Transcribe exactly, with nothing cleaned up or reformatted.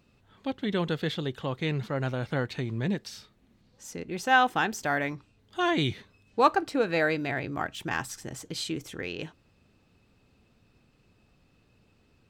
But we don't officially clock in for another thirteen minutes. Suit yourself, I'm starting. Hi. Welcome to A Very Merry March Masks, issue three.